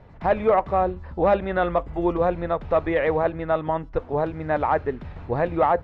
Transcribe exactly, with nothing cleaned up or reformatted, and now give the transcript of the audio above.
هل يعقل؟ وهل من المقبول؟ وهل من الطبيعي؟ وهل من المنطق؟ وهل من العدل؟ وهل يعد